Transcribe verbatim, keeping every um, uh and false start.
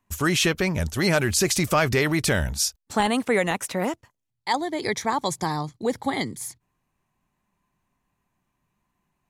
free shipping, and three sixty-five day returns. Planning for your next trip? Elevate your travel style with Quince.